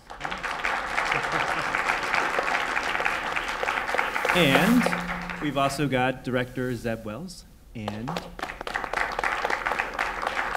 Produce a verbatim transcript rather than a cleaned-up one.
And we've also got Director Zeb Wells and